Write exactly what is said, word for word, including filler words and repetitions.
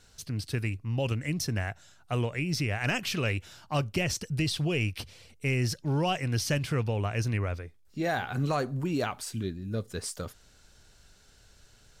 systems to the modern internet a lot easier. And actually, our guest this week is right in the center of all that, isn't he, Ravi? Yeah, and like we absolutely love this stuff.